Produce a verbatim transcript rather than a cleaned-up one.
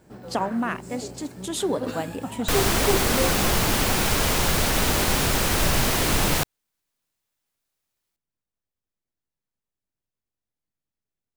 招骂，但是这这是我的观点，确实。